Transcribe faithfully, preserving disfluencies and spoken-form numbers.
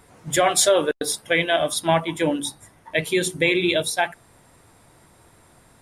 John Service, trainer of Smarty Jones, accused Bailey of sacrificing